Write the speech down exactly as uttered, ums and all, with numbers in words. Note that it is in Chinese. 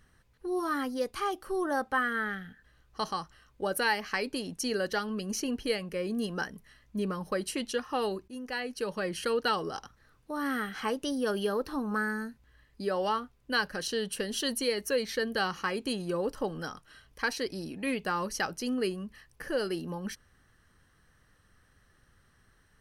哇，也太酷了吧！哈哈，我在海底寄了张明信片给你们，你们回去之后应该就会收到了。哇，海底有油桶吗？有啊，那可是全世界最深的海底油桶呢。它是以绿岛小精灵克里蒙